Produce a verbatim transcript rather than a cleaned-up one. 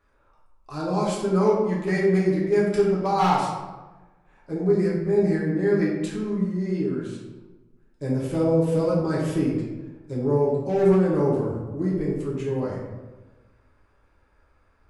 I lost the note you gave me to give to the boss, and we have been here nearly two years. And the fellow fell at my feet and rolled over and over, weeping for joy.